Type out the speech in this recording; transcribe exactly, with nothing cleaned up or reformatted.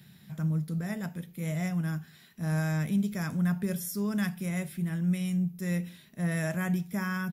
molto bella perché è una, eh, indica una persona che è finalmente eh, radicata